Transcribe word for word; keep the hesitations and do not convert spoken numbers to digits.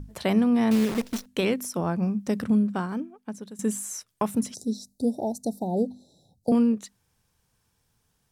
Trennungen wirklich Geldsorgen der Grund waren. Also das ist offensichtlich durchaus der Fall. Und